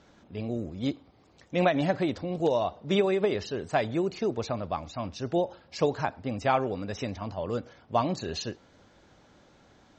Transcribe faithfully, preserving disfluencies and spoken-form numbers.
零五五一。另外，您还可以通过 V O A 卫视在 YouTube 上的网上直播收看，并加入我们的现场讨论，网址是